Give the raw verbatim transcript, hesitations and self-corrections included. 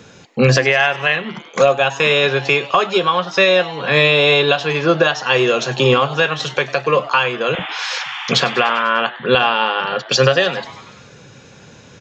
Mensajería Ren lo que hace es decir, oye, vamos a hacer eh, la solicitud de las idols aquí, vamos a hacer nuestro espectáculo idol, o sea, en plan las presentaciones.